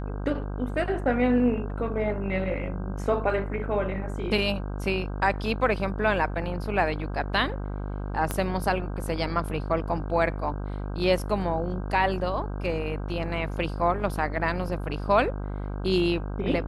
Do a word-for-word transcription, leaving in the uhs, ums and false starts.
Tú- ¿Ustedes también comen eh, sopa de frijoles así? Sí, sí. Aquí, por ejemplo, en la península de Yucatán, hacemos algo que se llama frijol con puerco y es como un caldo que tiene frijol, o sea, granos de frijol y le ¿Sí?